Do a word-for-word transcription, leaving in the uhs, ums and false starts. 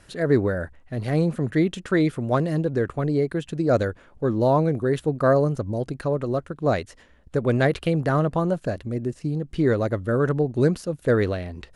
everywhere, and hanging from tree to tree from one end of their twenty acres to the other were long and graceful garlands of multicolored electric lights that when night came down upon the fete made the scene appear like a veritable glimpse of fairyland.